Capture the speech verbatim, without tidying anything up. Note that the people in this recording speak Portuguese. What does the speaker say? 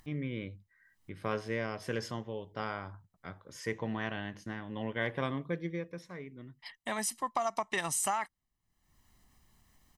time e fazer a seleção voltar a ser como era antes, né? Num lugar que ela nunca devia ter saído, né? É, mas se for parar pra pensar,